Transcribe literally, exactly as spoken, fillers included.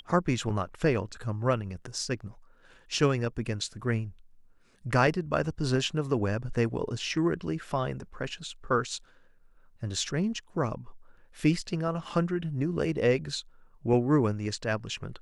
Harpies will not fail to come running at this signal, showing up against the grain. Guided by the position of the web, they will assuredly find the precious purse, and a strange grub, feasting on a hundred new-laid eggs, will ruin the establishment.